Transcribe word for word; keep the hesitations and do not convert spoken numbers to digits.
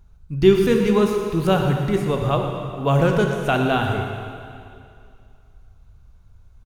दिवसेंदिवस तुझा हट्टी स्वभाव वाढतच चालला आहे.